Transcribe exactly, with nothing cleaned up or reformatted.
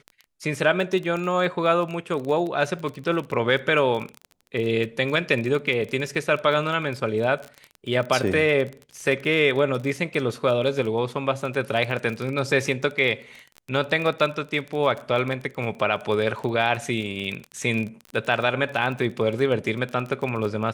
Sinceramente yo no he jugado mucho WoW, hace poquito lo probé, pero eh, tengo entendido que tienes que estar pagando una mensualidad y Sí. aparte sé que, bueno, dicen que los jugadores del WoW son bastante tryhard, entonces no sé, siento que no tengo tanto tiempo actualmente como para poder jugar sin, sin tardarme tanto y poder divertirme tanto como los demás.